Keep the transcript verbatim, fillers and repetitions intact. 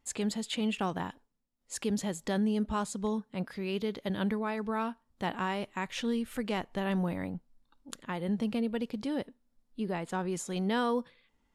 Skims has changed all that. Skims has done the impossible and created an underwire bra that I actually forget that I'm wearing. I didn't think anybody could do it. You guys obviously know